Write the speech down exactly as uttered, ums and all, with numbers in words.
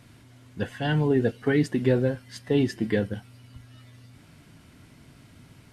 The family that prays together stays together.